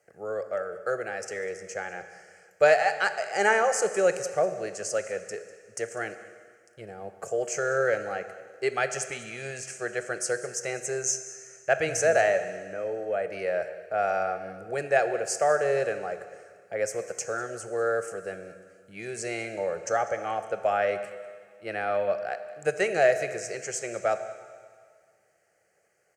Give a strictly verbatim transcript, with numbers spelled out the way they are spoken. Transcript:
rural or urbanized areas in China. But I, and I also feel like it's probably just like a di- different, you know, culture, and like it might just be used for different circumstances. That being said, I have no idea um, when that would have started, and like I guess what the terms were for them using or dropping off the bike. You know, the thing that I think is interesting about